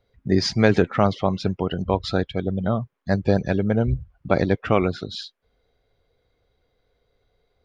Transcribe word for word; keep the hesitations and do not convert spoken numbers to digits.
The smelter transforms important bauxite to alumina and then aluminum by electrolysis.